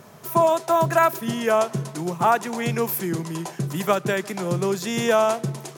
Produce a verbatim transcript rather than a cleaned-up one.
Fotografia, no rádio e no filme, viva a tecnologia.